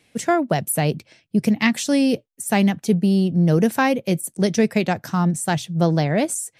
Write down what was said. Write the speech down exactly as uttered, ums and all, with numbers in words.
to our website, you can actually sign up to be notified. It's litjoycrate.com slash Valeris.